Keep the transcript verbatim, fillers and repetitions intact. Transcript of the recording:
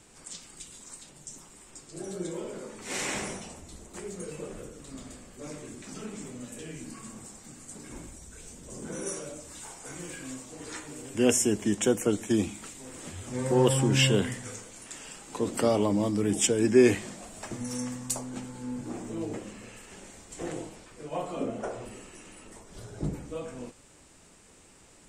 Deseti, četvrti posuše kod Karla Mandurića ide.